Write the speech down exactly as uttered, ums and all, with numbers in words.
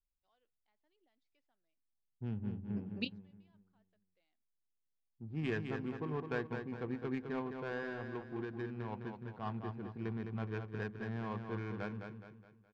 और ऐसा नहीं लंच के समय, हुँ, हुँ, बीच में भी आप हुँ। खा सकते हैं। जी, ऐसा बिल्कुल होता है क्योंकि कभी-कभी क्या होता है हम लोग पूरे दिन ऑफ़िस में काम के सिलसिले में इतना व्यस्त रहते हैं और फिर लंच